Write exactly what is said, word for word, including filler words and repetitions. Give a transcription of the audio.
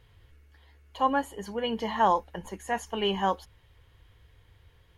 Thomas is willing to help and successfully helps